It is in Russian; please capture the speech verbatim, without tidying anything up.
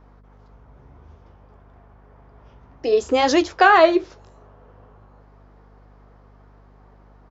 Песня «Жить в кайф».